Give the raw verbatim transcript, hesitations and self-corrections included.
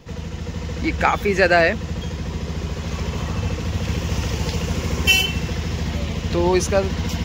ये काफ़ी ज़्यादा है, तो इसका